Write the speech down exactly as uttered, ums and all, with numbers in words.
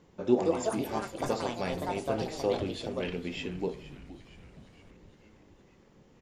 do on his behalf because of my neighbor next door doing some renovation work.